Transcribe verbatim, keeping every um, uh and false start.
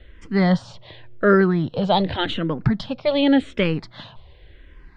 this early is unconscionable, particularly in a state